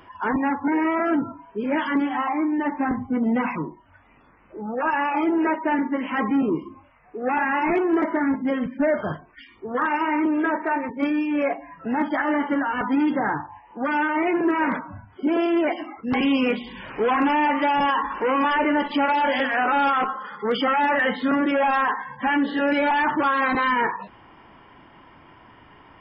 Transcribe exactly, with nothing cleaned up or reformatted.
أن نكون يعني أئمة في النحو وأئمة في الحديث وأئمة في الفقه وأئمة في مسألة العقيدة وأئمة في ميت وماذا ومعرفة شرائع العراق وشرائع سوريا. كم سوريا أخوانا؟